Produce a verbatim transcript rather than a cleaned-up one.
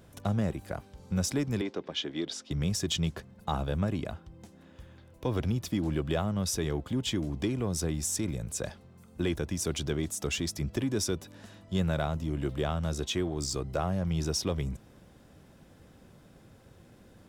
Amerika, naslednje leto pa še verski mesečnik Ave Maria. Po vrnitvi v Ljubljano se je vključil v delo za izseljence. Leta tisoč devetsto šestintrideset je na Radiu Ljubljana začel z oddajami za Slovence.